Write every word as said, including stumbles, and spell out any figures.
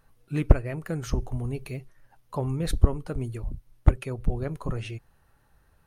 Li preguem que ens ho comunique com més prompte millor, perquè ho puguem corregir.